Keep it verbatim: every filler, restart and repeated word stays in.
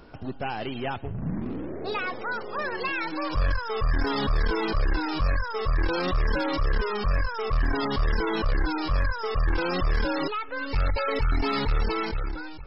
putaria. La bubu, la bubu. La bubu.